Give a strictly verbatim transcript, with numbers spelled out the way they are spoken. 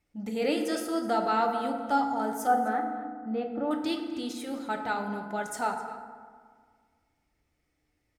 धेरैजसो दबाउयुक्त अल्सरमा necrotic tissue हटाउनुपर्छ।